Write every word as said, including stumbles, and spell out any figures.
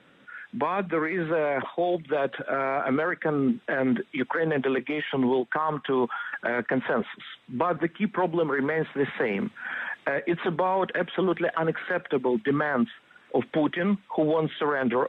But there is a hope that uh, American and Ukrainian delegation will come to uh, consensus. But the key problem remains the same. Uh, it's about absolutely unacceptable demands of Putin, who wants surrender